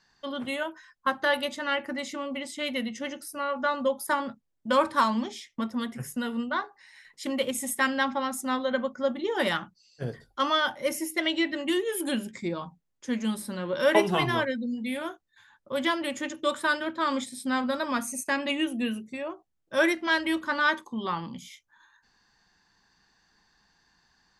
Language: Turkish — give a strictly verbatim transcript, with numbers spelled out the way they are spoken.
diyor. Hatta geçen arkadaşımın biri şey dedi. Çocuk sınavdan doksan dört almış matematik sınavından. Şimdi E-Sistem'den falan sınavlara bakılabiliyor ya. Evet. Ama E-Sistem'e girdim diyor, yüz gözüküyor çocuğun sınavı. Öğretmeni Allah Allah. aradım diyor. Hocam diyor çocuk doksan dört almıştı sınavdan ama sistemde yüz gözüküyor. Öğretmen diyor kanaat kullanmış.